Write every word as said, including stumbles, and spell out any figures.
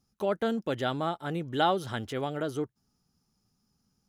cotton पजामा आनी blouse हांचे वांगडा जोड